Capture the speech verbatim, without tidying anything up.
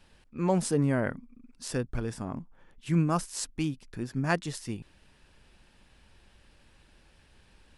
"Monseigneur," said Pelisson, "you must speak to his Majesty."